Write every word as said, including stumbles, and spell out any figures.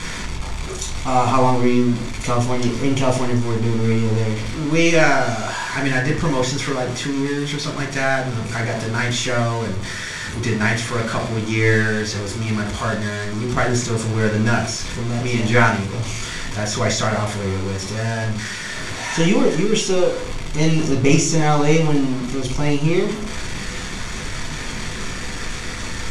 Uh, how long were you in California, in California before doing radio there? We, uh, I mean, I did promotions for like two years or something like that. And I got the night show and we did nights for a couple of years. It was me and my partner, and you probably still from Where Are the Nuts, from me and Johnny. That's who I started off radio with. And so you were you were still in the based in L A when it was playing here?